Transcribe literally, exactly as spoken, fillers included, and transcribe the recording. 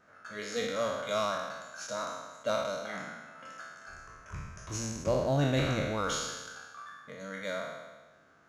Where's it? Oh god. Stop. Stop. This is only making it worse. Okay, there we go.